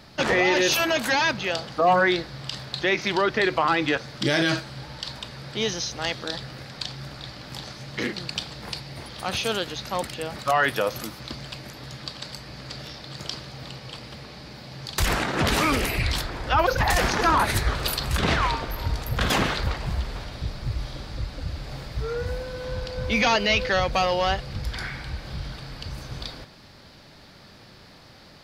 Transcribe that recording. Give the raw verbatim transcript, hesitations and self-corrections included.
I shouldn't have grabbed you. Sorry. J C rotated behind you. Yeah, I know. He is a sniper. I should have just helped you. Sorry, Justin. That was a headshot! You got Nacro, by the way.